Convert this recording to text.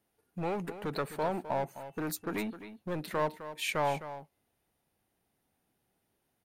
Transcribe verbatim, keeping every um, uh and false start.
Moved to the firm of Pillsbury, Winthrop, Shaw.